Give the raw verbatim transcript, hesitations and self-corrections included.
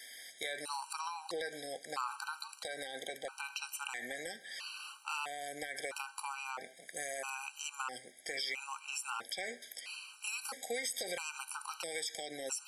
jednu, jednu nagradu, to je nagrada četvremena, nagrada koja ima težinu i značaj. I nekako isto vreme, kako to već kod nas